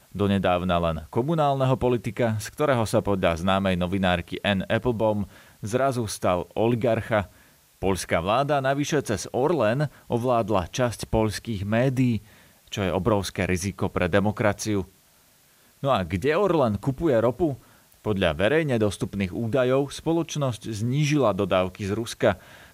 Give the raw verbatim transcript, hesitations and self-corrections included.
Donedávna len komunálneho politika, z ktorého sa podľa známej novinárky Anne Applebaum zrazu stal oligarcha. Poľská vláda navyše cez Orlen ovládla časť poľských médií, čo je obrovské riziko pre demokraciu. No a kde Orlen kupuje ropu? Podľa verejne dostupných údajov spoločnosť znížila dodávky z Ruska.